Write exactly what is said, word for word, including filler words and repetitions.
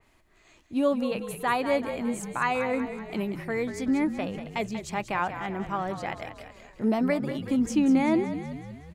You will be excited, inspired, and encouraged in your faith as you check out Unapologetic. Remember that you can tune in